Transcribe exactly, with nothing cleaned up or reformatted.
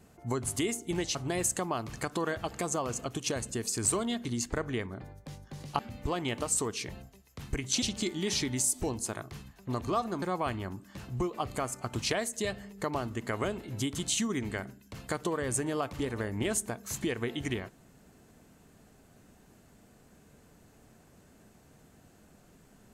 Вот здесь и началась одна из команд, которая отказалась от участия в сезоне, начались проблемы. А Планета Сочи. Причинщики лишились спонсора. Но главным разочарованием был отказ от участия команды КВН «Дети Тьюринга», которая заняла первое место в первой игре.